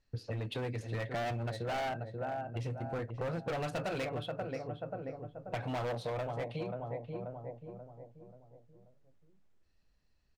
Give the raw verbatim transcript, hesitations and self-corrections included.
pues, el hecho de que estaría acá en una ciudad, una ciudad, ese tipo de cosas, pero no está tan lejos, no está tan lejos, no está tan lejos, está como a dos horas de aquí, de aquí, de aquí.